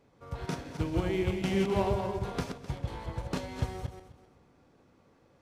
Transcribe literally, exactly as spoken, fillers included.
the way you are.